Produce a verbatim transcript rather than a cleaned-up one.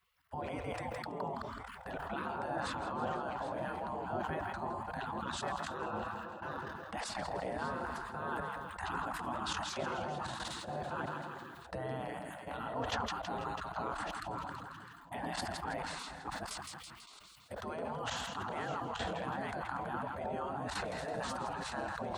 político del plan de desarrollo del gobierno, un evento en la base de seguridad, de las reformas sociales, de la lucha contra el narcotráfico en este país. Tuvimos también la posibilidad de intercambiar opiniones y de establecer puntos